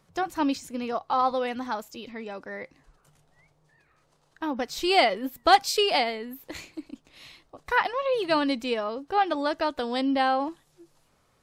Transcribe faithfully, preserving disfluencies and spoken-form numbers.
Don't tell me she's gonna go all the way in the house to eat her yogurt. Oh, but she is. But she is. Well, Cotton, what are you going to do? Going to look out the window?